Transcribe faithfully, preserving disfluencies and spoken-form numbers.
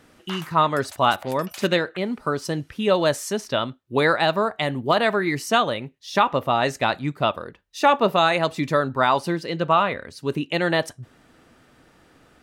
e-commerce platform to their in-person P O S system, wherever and whatever you're selling, Shopify's got you covered. Shopify helps you turn browsers into buyers with the internet's